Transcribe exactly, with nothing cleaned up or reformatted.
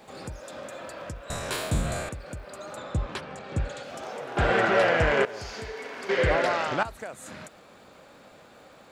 Velasquez.